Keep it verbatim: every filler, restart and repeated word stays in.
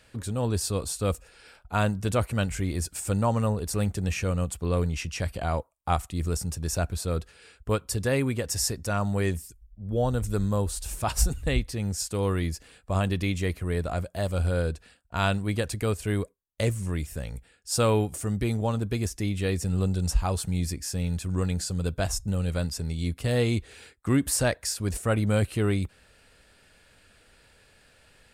and all this sort of stuff. And the documentary is phenomenal. It's linked in the show notes below, and you should check it out after you've listened to this episode. But today we get to sit down with one of the most fascinating stories behind a D J career that I've ever heard, and we get to go through everything. So from being one of the biggest D Js in London's house music scene to running some of the best known events in the U K, group sex with Freddie Mercury,